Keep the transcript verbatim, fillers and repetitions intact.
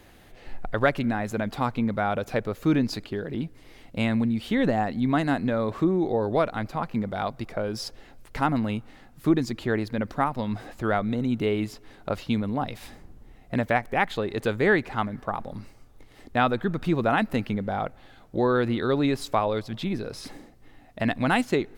I recognize that I'm talking about a type of food insecurity, and when you hear that, you might not know who or what I'm talking about, because commonly, food insecurity has been a problem throughout many days of human life. And in fact, actually, it's a very common problem. Now, the group of people that I'm thinking about were the earliest followers of Jesus. And when I say